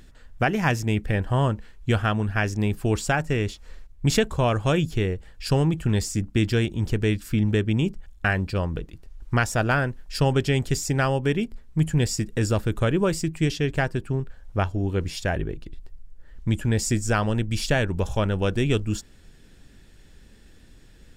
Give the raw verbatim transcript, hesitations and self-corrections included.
ولی هزینه پنهان یا همون هزینه فرصتش میشه کارهایی که شما میتونستید به جای اینکه برید فیلم ببینید انجام بدید. مثلا شما به جای اینکه سینما برید میتونستید اضافه کاری وایسید توی شرکتتون و حقوق بیشتری بگیرید. میتونستید زمان بیشتری رو با خانواده یا دوست